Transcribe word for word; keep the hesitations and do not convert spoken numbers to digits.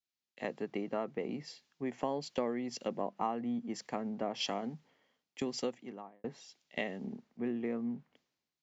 at the database, we found stories about Ali Iskandar Shah, Joseph Elias, and William